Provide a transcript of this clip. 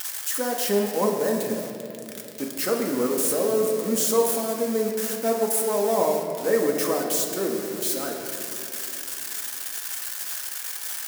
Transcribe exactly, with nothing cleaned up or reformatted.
Scratch him or bend him. The chubby little fellows grew so fond of me that before long they would trot sturdily beside me.